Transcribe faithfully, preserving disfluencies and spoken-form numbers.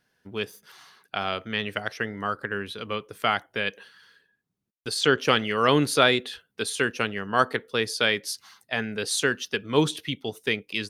with uh, manufacturing marketers about the fact that the search on your own site, the search on your marketplace sites, and the search that most people think is